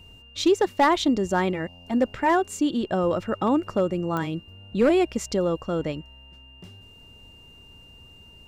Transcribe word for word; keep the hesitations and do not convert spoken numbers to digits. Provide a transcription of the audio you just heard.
She's a fashion designer and the proud C E O of her own clothing line, Joya Castillo Clothing.